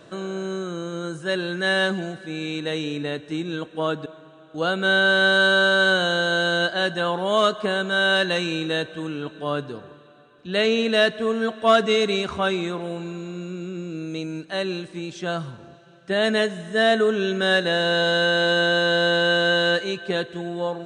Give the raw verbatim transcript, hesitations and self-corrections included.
أنزلناه في ليلة القدر وما أدراك ما ليلة القدر ليلة القدر خير من ألف شهر تنزل الملائكة والروح